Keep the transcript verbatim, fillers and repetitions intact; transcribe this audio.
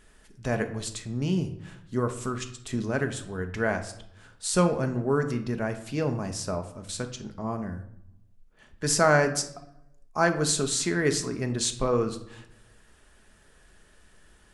that it was to me your first two letters were addressed. So unworthy did I feel myself of such an honor. Besides, I was so seriously indisposed